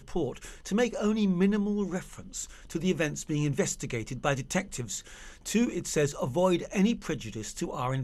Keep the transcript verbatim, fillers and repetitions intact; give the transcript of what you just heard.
report to make only minimal reference to the events being investigated by detectives to, it says, avoid any prejudice to our